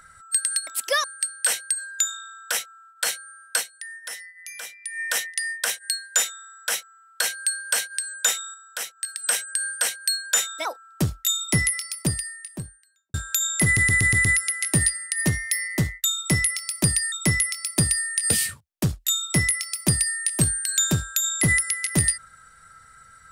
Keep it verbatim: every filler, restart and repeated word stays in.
Let's go! No.